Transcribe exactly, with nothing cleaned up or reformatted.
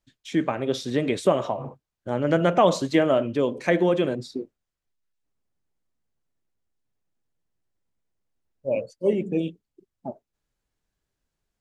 去把那个时间给算好啊，那那那到时间了你就开锅就能吃。对，所以可以。